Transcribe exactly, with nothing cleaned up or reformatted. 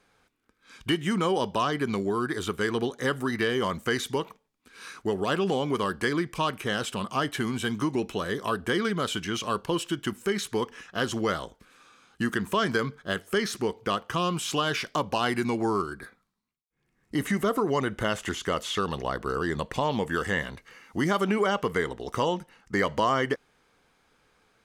Did you know Abide in the Word is available every day on Facebook? Well, right along with our daily podcast on iTunes and Google Play, our daily messages are posted to Facebook as well. You can find them at facebook.com slash abide in the word. If you've ever wanted Pastor Scott's sermon library in the palm of your hand, we have a new app available called the Abide